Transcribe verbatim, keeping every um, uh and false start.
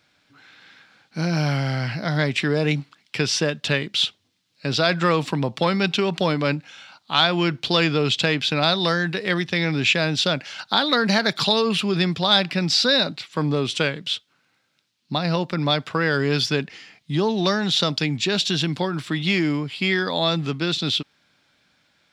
Uh, all right, you ready? Cassette tapes. As I drove from appointment to appointment, I would play those tapes, and I learned everything under the shining sun. I learned how to close with implied consent from those tapes. My hope and my prayer is that you'll learn something just as important for you here on The Business of